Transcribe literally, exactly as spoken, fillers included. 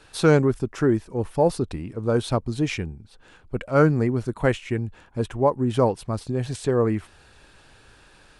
concerned with the truth or falsity of those suppositions, but only with the question as to what results must necessarily